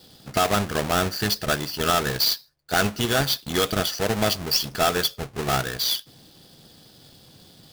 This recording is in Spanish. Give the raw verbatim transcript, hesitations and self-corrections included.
Daban romances tradicionales, cántigas y otras formas musicales populares.